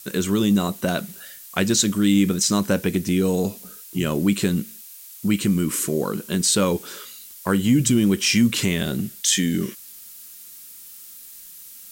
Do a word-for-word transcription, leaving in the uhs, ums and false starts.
is really not that. I disagree, but it's not that big a deal. You know, we can we can move forward. And so, are you doing what you can to